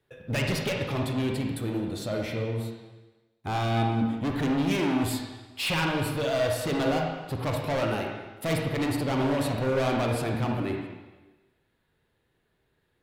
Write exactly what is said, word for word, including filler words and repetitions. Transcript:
they just get the continuity between all the socials. Um, you can use channels that are similar to cross-pollinate. Facebook and Instagram and WhatsApp are all owned by the same company.